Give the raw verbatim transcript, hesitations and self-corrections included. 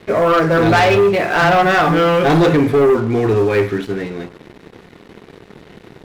or they're no. made. I don't know. No. I'm looking forward more to the wafers than anything.